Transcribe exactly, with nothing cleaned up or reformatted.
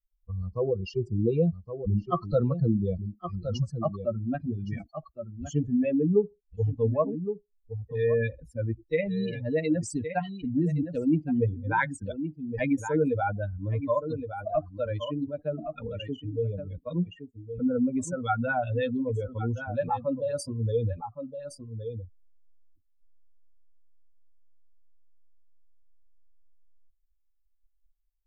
هنطور عشرين في المية من اكتر مكن بيع من اكتر مكن اكتر المكن اللي بيع اكتر عشرين في المية منه وهطوره منه آه فبالتالي هلاقي نفسي ارتحت بنسبه ثمانين في المية. بالعكس بقى هاجي السنه اللي بعدها ما هطورت اللي بعدها اكتر عشرين مكن او عشرين في المية بيعطلوا، فانا لما اجي السنه اللي بعدها الاقي دول ما بيعطلوش، هلاقي العقل ده اصلا قليله العقل ده اصلا قليله.